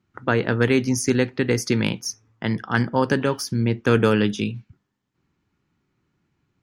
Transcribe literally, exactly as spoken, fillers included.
by averaging selected estimates, an unorthodox methodology.